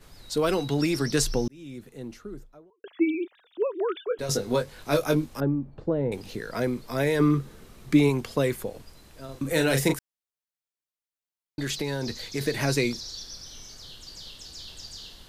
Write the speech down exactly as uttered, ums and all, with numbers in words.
So I don't believe or disbelieve in truth. I want to see what works, what doesn't. What I, I'm I'm playing here. I'm I am being playful, um, and I think understand if it has a